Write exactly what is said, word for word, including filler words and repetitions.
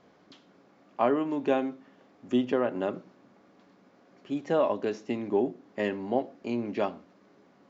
Arumugam Vijiaratnam Peter Augustine Goh and Mok Ying Jang